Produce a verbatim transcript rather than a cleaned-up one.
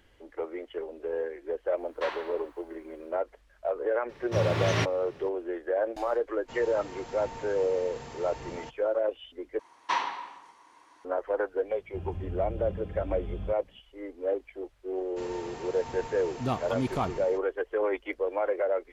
în provincie, unde găseam într-adevăr un public minunat. Eram tânăr, aveam douăzeci de ani. Mare plăcere am jucat la Timișoara și decât în afară de meciul cu Finlanda, cred că am mai jucat și meciul cu U R S S-ul. Da, amical. U R S S-ul o echipă mare care a